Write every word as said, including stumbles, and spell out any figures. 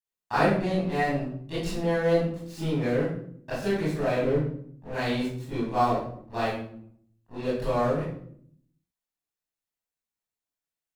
I've been an itinerant singer, a circus rider, when I used to vault like Leotard.